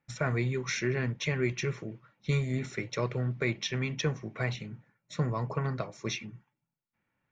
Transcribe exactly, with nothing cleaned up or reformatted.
范围有时任建瑞知府，因与匪交通被殖民政府判刑，送往昆仑岛服刑。